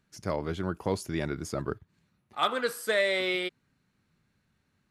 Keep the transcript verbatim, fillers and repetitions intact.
television. We're close to the end of December. I'm going to say